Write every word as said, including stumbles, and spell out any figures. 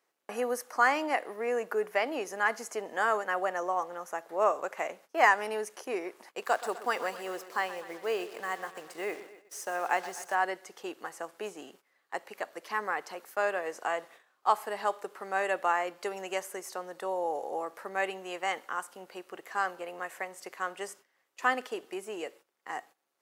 He was playing at really good venues and I just didn't know, and I went along and I was like, whoa, okay. Yeah, I mean, he was cute. It got to a point where he was playing every week and I had nothing to do. So I just started to keep myself busy. I'd pick up the camera, I'd take photos, I'd offer to help the promoter by doing the guest list on the door or promoting the event, asking people to come, getting my friends to come, just trying to keep busy at, at